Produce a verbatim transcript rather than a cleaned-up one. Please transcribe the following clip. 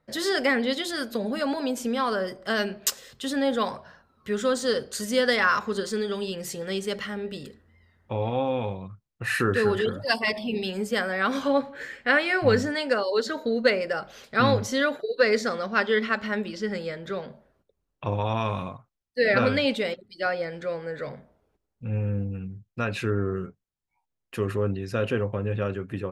就是感觉就是总会有莫名其妙的，嗯、呃，就是那种，比如说是直接的呀，或者是那种隐形的一些攀比。哦，是对，我觉得是是，这个还挺明显的。然后，然后因为我嗯是那个我是湖北的，然后嗯，其实湖北省的话，就是它攀比是很严重，哦，对，然后那内卷也比较严重那种。嗯，那是，就是说你在这种环境下就比较